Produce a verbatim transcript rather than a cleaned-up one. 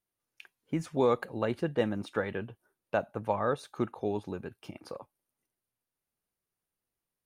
His work later demonstrated that the virus could cause liver cancer.